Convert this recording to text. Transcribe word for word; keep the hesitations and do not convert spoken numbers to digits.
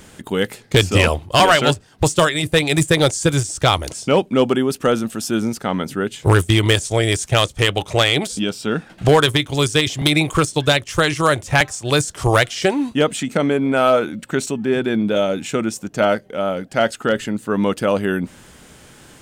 quick. Good so, deal. All yes, right, we'll, we'll start anything anything on Citizens Comments. Nope, nobody was present for Citizens Comments, Rich. Review miscellaneous accounts payable claims. Yes, sir. Board of Equalization meeting, Crystal Dack Treasurer on tax list correction. Yep, she come in, uh, Crystal did, and uh, showed us the ta- uh, tax correction for a motel here in